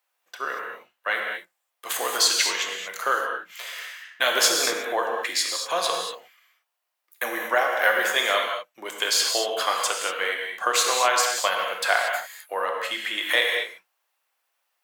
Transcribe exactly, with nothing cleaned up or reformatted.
through, right? Before the situation even occurred. Now, this is an important piece of the puzzle. And we wrapped everything up with this whole concept of a personalized plan of attack, or a P P A.